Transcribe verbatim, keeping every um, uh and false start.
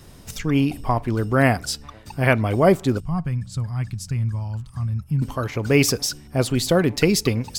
three popular brands. I had my wife do the popping so I could stay involved on an impartial basis. As we started tasting,